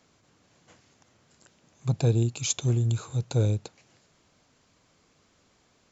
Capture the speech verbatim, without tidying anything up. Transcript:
батарейки что ли не хватает